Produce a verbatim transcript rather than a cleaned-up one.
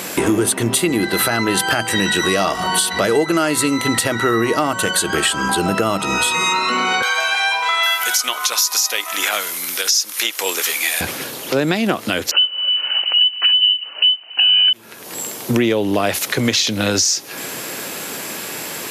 who has continued the family's patronage of the arts by organising contemporary art exhibitions in the gardens. It's not just a stately home, there's some people living here. Well, they may not notice. Real-life commissioners